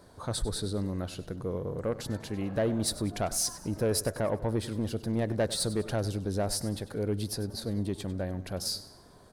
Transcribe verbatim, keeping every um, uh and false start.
Hasło sezonu nasze tegoroczne, czyli daj mi swój czas. I to jest taka opowieść również o tym, jak dać sobie czas, żeby zasnąć, jak rodzice swoim dzieciom dają czas